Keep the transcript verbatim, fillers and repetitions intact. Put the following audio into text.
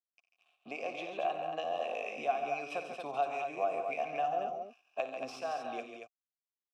لأجل أن يعني يثبتوا هذه الرواية بأنه الإنسان